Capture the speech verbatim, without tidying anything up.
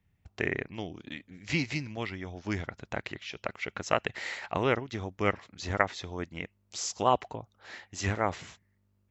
Ну, він, він може його виграти, так, якщо так вже казати. Але Руді Гобер зіграв сьогодні слабко, зіграв